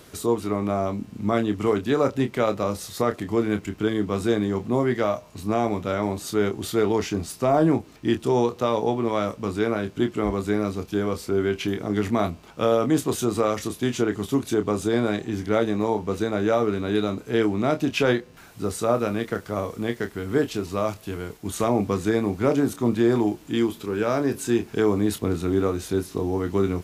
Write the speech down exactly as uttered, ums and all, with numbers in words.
S obzirom na manji broj djelatnika, da svake godine pripremi bazen i obnovi ga, znamo da je on sve, u sve lošem stanju i to, ta obnova bazena i priprema bazena zahtijeva sve veći angažman. E, mi smo se za što se tiče rekonstrukcije bazena i izgradnje novog bazena javili na jedan E U natječaj. Za sada nekakav, nekakve veće zahtjeve u samom bazenu, u građevinskom dijelu i u strojanici, evo nismo rezervirali sredstva u ove godine.